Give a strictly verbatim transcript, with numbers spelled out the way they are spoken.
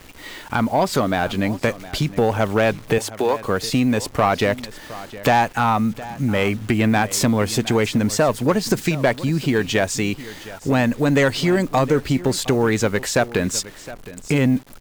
I'm also imagining that people have read this book or seen this project that um, may be in that similar situation themselves. What is the feedback you hear, Jesse, when when they're hearing other people's stories of acceptance in